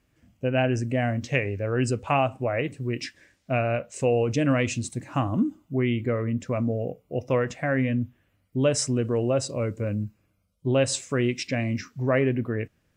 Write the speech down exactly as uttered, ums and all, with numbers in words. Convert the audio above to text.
that that is a guarantee. There is a pathway to which, uh, for generations to come, we go into a more authoritarian, less liberal, less open, less free exchange, greater degree